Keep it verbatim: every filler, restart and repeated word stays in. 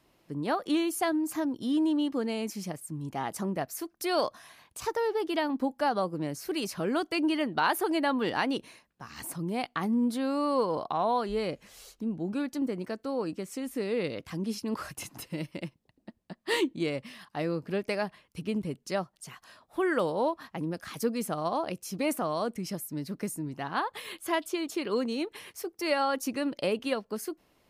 은요, 일삼삼이 님이 보내주셨습니다. 정답 숙주. 차돌백이랑 볶아 먹으면 술이 절로 땡기는 마성의 나물, 아니 마성의 안주. 어, 예. 목요일쯤 되니까 또 이게 슬슬 당기시는 것 같은데. 예. 아유, 그럴 때가 되긴 됐죠. 자, 홀로 아니면 가족이서 집에서 드셨으면 좋겠습니다. 사칠칠오 님, 숙주요. 지금 애기 없고 숙